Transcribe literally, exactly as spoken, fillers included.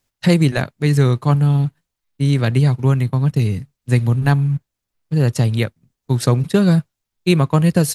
Thay vì là bây giờ con ờ, đi và đi học luôn thì con có thể dành một năm có thể là trải nghiệm cuộc sống trước. ờ, Khi mà con thấy thật